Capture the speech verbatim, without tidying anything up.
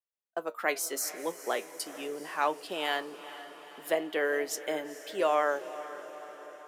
of a crisis look like to you, and how can vendors and P R